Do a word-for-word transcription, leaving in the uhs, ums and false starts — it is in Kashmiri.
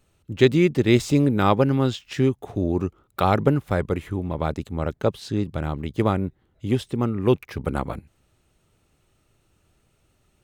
جدید ریسنگ ناوَن منٛز چھِ کھوٗر کاربن فائبر ہیُو موادٕک مرکب سۭتۍ بناونہٕ یِوان یُس تِمَن لوٚت چھُ بناوان۔